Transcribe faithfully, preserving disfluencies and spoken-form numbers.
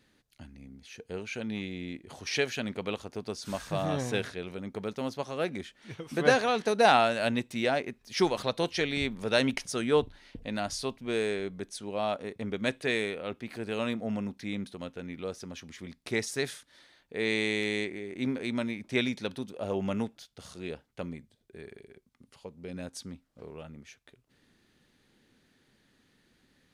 אני משער שאני חושב שאני מקבל החלטות על סמך השכל, ואני מקבל אותם על סמך הרגש. בדרך כלל, אתה יודע, הנטייה, שוב, החלטות שלי, ודאי מקצועיות, הן נעשות בצורה, הן באמת על פי קריטריונים אומנותיים, זאת אומרת, אני לא אעשה משהו בשביל כסף. אם, אם אני, תהיה לי התלבטות, האומנות תכריע, תמיד. לפחות בעיני עצמי, אבל אולי אני משקר.